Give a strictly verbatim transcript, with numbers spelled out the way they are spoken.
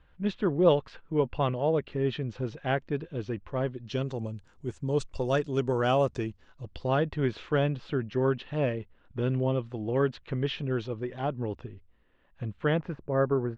Mister Wilkes, who upon all occasions has acted as a private gentleman with most polite liberality, applied to his friend Sir George Hay, then one of the Lords Commissioners of the Admiralty, and Francis Barber was